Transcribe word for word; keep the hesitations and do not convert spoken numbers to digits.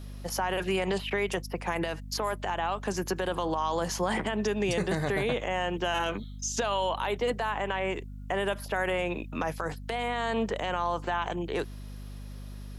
side of the industry just to kind of sort that out, because it's a bit of a lawless land in the industry. and um, so I did that, and I ended up starting my first band and all of that. And it